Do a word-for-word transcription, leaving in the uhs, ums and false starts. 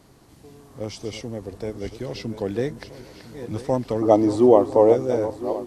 Është shumë e vërtetë dhe kjo, shumë kolegë në formë të organizuar, por edhe